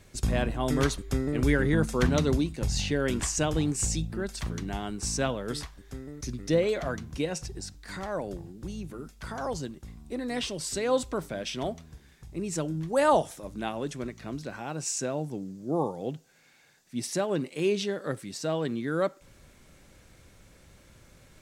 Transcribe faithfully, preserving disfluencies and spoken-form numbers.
This is Pat Helmers, and we are here for another week of sharing selling secrets for non-sellers. Today, our guest is Carl Weaver. Carl's an international sales professional, and he's a wealth of knowledge when it comes to how to sell the world. If you sell in Asia or if you sell in Europe,